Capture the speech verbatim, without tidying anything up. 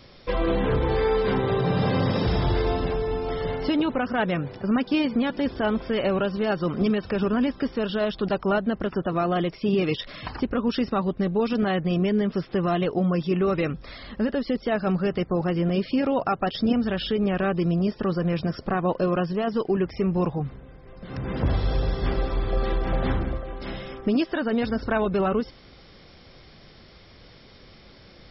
Сёння ў праграме. З Макея зняты санкцыі еўразвязу. Нямецкая журналістка сцвярджае, што дакладна працытавала Алексіевіч. Ці прагучыць магутны Божа на аднайменным фестывалі ў Магілёве. Гэта ўсё цягам гэтай паўгадзіны эфіру, а пачнем з рашэння Рады міністраў замежных справаў еўразвязу ў Люксембургу. Міністр замежных справаў Беларусі